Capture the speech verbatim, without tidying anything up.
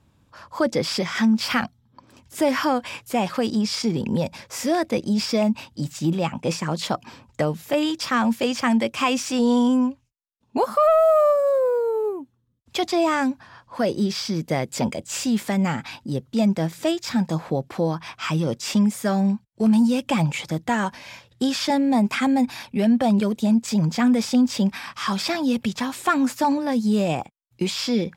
或者是哼唱。最后在会议室里面，所有的医生以及两个小丑都非常非常的开心。呜呼！就这样，会议室的整个气氛啊，也变得非常的活泼，还有轻松。我们也感觉得到，医生们他们原本有点紧张的心情，好像也比较放松了耶。于是